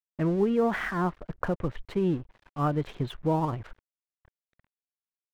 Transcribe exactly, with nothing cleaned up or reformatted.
and we'll have a cup of tea, added his wife.